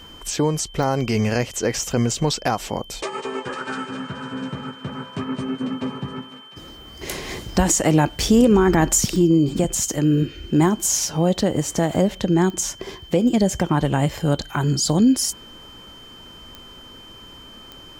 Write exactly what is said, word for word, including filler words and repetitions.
Aktionsplan gegen Rechtsextremismus Erfurt. Das L A P-Magazin jetzt im März. Heute ist der elfte März, wenn ihr das gerade live hört. Ansonsten